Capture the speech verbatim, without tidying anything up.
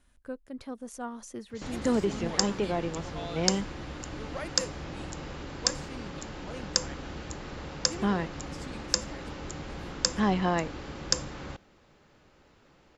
Cook until the sauce is reduced. そうですよね。相手がありますもんね。はい。はいはい。